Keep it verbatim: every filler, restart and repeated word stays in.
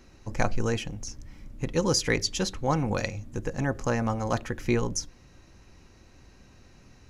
calculations. It illustrates just one way that the interplay among electric fields